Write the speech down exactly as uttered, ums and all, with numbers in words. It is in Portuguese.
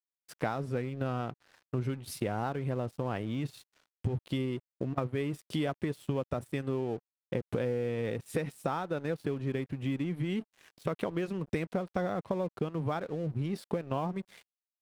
casos aí na, no judiciário em relação a isso, porque uma vez que a pessoa está sendo é, é, cerçada, né, o seu direito de ir e vir, só que ao mesmo tempo ela está colocando vários, um risco enorme